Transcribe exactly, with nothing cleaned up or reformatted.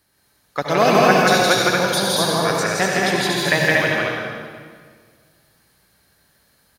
Kataloonia valitsus võttis otsus korraldada septembrikuus referendumi.